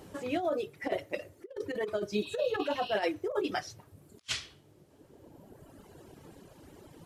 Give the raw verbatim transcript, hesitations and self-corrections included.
ようにくるくるくるくると実によく働いておりました。